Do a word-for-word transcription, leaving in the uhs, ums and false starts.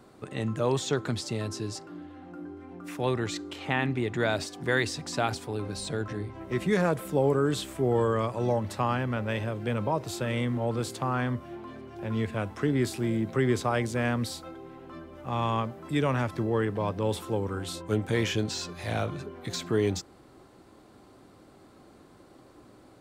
In those circumstances, floaters can be addressed very successfully with surgery. If you had floaters for a long time and they have been about the same all this time, and you've had previously previous eye exams, uh, you don't have to worry about those floaters. When patients have experienced